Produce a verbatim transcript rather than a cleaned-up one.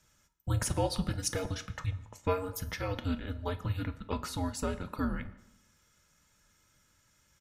Links have also been established between violence in childhood and likelihood of uxoricide occurring.